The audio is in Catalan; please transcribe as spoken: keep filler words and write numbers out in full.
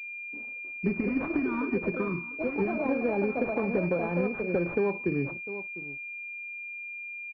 Ciències realistes contemporànies pel seu optimisme.